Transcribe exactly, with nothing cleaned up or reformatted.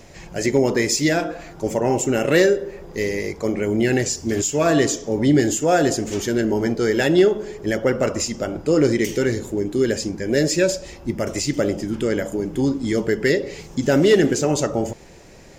Así como te decía, conformamos una red eh, con reuniones mensuales o bimensuales en función del momento del año, en la cual participan todos los directores de juventud de las intendencias y participa el Instituto de la Juventud y O P P, y también empezamos a conformar